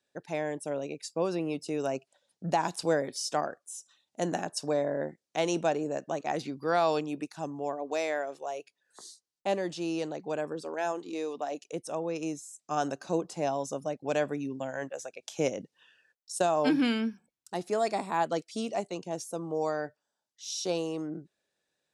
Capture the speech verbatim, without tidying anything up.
your parents are like exposing you to, like that's where it starts. And that's where anybody that like, as you grow and you become more aware of like energy and like whatever's around you, like it's always on the coattails of like whatever you learned as like a kid. So mm-hmm. I feel like I had like Pete, I think has some more shame